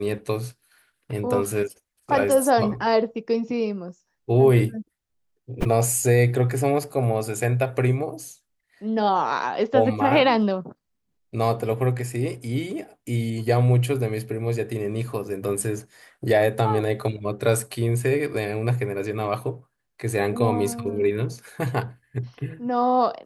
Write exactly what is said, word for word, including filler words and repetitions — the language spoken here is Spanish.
nietos. Uf, Entonces, ¿cuántos ¿sabes? son? A ver si coincidimos. ¿Cuántos Uy, son? no sé, creo que somos como sesenta primos No, estás o más. exagerando. No, te lo juro que sí. Y, y ya muchos de mis primos ya tienen hijos. Entonces, ya también hay como otras quince de una generación abajo que serán como mis No, sobrinos. no,